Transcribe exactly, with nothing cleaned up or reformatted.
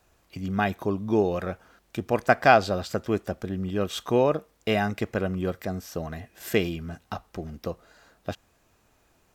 e di Michael Gore, che porta a casa la statuetta per il miglior score e anche per la miglior canzone, Fame appunto.